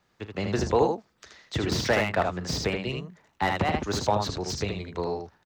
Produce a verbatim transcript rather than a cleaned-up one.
the Members Bill to restrain government spending, and that responsible spending bill